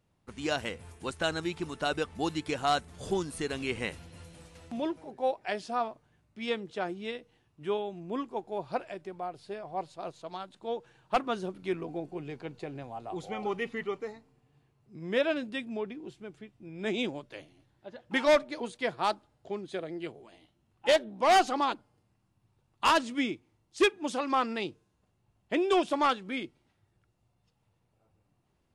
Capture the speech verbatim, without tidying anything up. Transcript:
दिया है। वस्तानवी के मुताबिक मोदी के हाथ खून से रंगे हैं। मुल्क को ऐसा पीएम चाहिए जो मुल्क को हर एतबार से, हर समाज को, हर मजहब के लोगों को लेकर चलने वाला। उसमें मोदी फिट होते हैं? मेरे नजदीक मोदी उसमें फिट नहीं होते हैं। अच्छा, बिकॉज के उसके हाथ खून से रंगे हुए हैं। एक बड़ा समाज आज भी, सिर्फ मुसलमान नहीं, हिंदू समाज भी